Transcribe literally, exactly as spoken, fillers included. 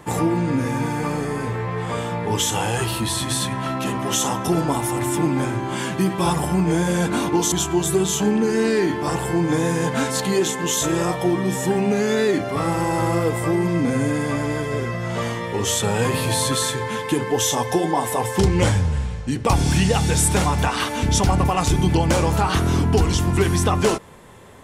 Χούνε όσα έχεις ζήσει και πως ακόμα θα έρθουνε. Υπάρχουνε όσοι πως δεν ζουνε. Υπάρχουνε σκιές που σε ακολουθούνε. Υπάρχουνε όσα έχεις ζήσει και πως ακόμα θα έρθουνε. Υπάρχουν χιλιάδες θέματα, σώματα που αναζητούν τον έρωτα. Πόλεις που βλέπεις τα δύο